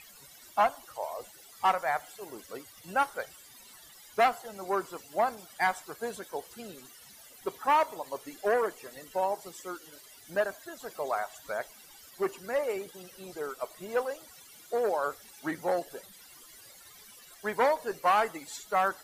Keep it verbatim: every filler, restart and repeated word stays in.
uncaused, out of absolutely nothing. Thus, in the words of one astrophysical team, the problem of the origin involves a certain metaphysical aspect which may be either appealing or revolting. Revolted by these stark